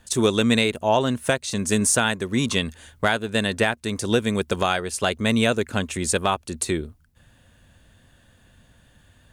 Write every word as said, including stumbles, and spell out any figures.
to eliminate all infections inside the region rather than adapting to living with the virus like many other countries have opted to.